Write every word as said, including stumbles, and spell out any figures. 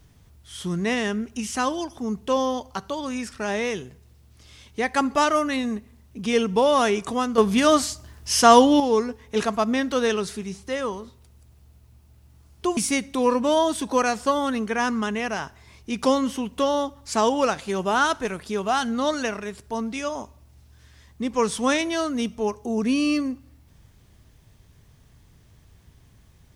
Sunem, y Saúl juntó a todo Israel y acamparon en Gilboa. Y cuando vio Saúl el campamento de los filisteos, y se turbó su corazón en gran manera, y consultó Saúl a Jehová, pero Jehová no le respondió, ni por sueños, ni por Urim,